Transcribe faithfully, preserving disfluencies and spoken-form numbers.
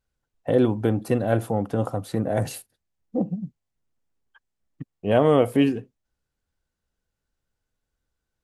حلو، بمتين ألف ومتين وخمسين ألف. يا عم ما فيش.